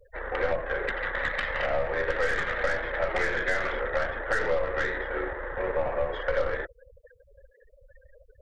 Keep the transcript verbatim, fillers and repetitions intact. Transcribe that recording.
We ought to. Uh, we, the British and the French, uh, we, the Germans and the French, pretty well agreed to move on those failures.